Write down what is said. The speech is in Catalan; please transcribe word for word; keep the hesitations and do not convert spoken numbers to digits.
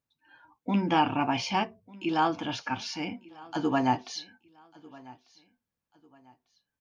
Un d'arc rebaixat i l'altre escarser, adovellats.